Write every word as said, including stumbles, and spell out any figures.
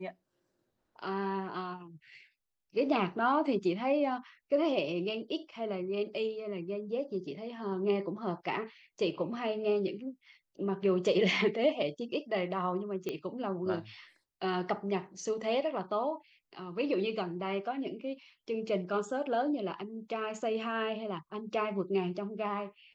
Dạ. À, à, cái nhạc đó thì chị thấy ờ, cái thế hệ Gen X hay là Gen Y hay là Gen Z thì chị thấy ờ, nghe cũng hợp cả. Chị cũng hay nghe những cái- mặc dù chị là thế hệ chín X đời đầu nhưng mà chị cũng là một người Vâng. ờ, cập nhật xu thế rất là tốt. Ờ, ví dụ như gần đây có những cái chương trình concert lớn như là Anh trai Say Hi hay là Anh trai vượt ngàn chông gai,